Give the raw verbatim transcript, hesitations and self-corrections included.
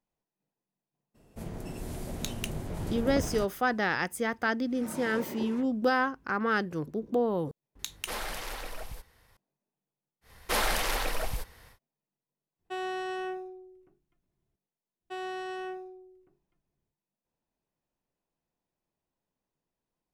Ìrẹsì ọ̀fadà àti ata díndín tí a ń fi irú gbá a máa dùn púpọ̀.